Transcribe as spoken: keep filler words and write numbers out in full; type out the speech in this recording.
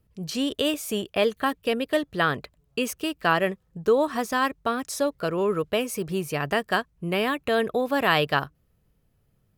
जी ए C L का chemical plant, इसके कारण दो हज़ार पाँच सौ करोड़ रुपये से भी ज्यादा का नया टर्नओवर आएगा।